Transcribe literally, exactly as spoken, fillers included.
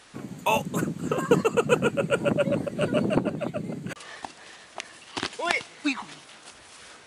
Oh! Uy! Uy!